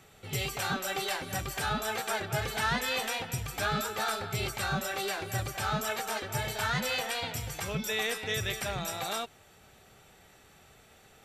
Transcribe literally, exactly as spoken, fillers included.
ये कांवड़िया सब कांवड़ भर भर ला रहे हैं, गाँव गाँव के कांवड़िया सब कांवड़ भर भर ला रहे हैं। भोले तेरे काम